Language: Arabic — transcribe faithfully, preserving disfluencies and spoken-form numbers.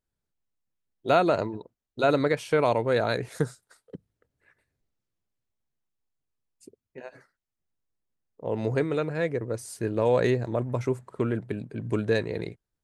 لا لا م- لا، لما اجي اشتري عربيه عادي. هو المهم ان انا هاجر، بس اللي هو ايه، عمال بشوف كل البل- البلدان يعني.